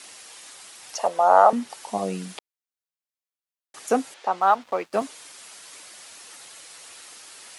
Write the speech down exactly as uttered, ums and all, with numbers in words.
Tamam, koydum. Tamam, koydum.